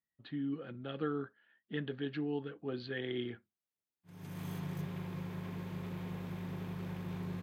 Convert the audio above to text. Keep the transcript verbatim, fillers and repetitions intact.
to another individual that was a